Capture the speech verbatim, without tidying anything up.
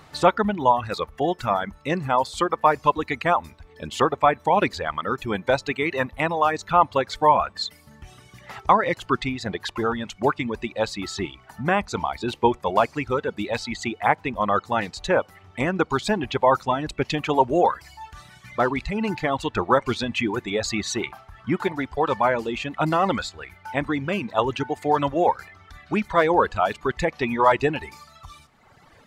Suckerman Law has a full-time, in-house certified public accountant and certified fraud examiner to investigate and analyze complex frauds. Our expertise and experience working with the S E C maximizes both the likelihood of the S E C acting on our client's tip and the percentage of our client's potential award. By retaining counsel to represent you at the S E C, you can report a violation anonymously and remain eligible for an award. We prioritize protecting your identity.